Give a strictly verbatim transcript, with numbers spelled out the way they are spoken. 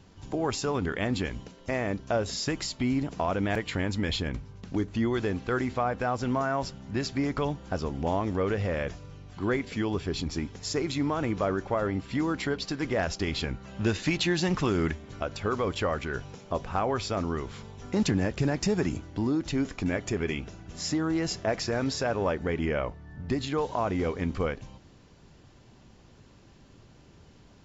four-cylinder engine, and a six-speed automatic transmission. With fewer than thirty-five thousand miles, this vehicle has a long road ahead. Great fuel efficiency saves you money by requiring fewer trips to the gas station. The features include a turbocharger, a power sunroof, internet connectivity, Bluetooth connectivity, Sirius X M satellite radio, digital audio input,